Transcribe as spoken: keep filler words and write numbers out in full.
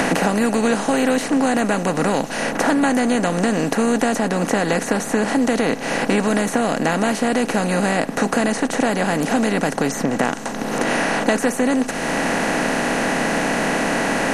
경유국을 허위로 신고하는 방법으로 천만 원이 넘는 도요타 자동차 렉서스 한 대를 일본에서 남아시아를 경유해 북한에 수출하려 한 혐의를 받고 있습니다. 렉서스는